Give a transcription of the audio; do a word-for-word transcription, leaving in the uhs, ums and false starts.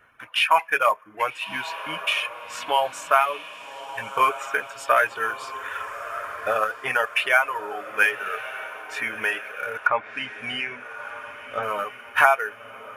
We chop it up. We want to use each small sound in both synthesizers uh, in our piano roll later to make a complete new uh, pattern.